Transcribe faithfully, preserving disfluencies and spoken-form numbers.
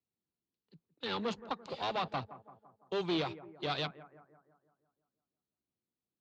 Meidän on myös pakko avata ovia ja, ja